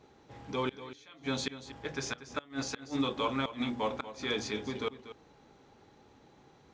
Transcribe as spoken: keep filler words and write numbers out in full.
W W E Championship. Este es el segundo torneo de importancia del circuito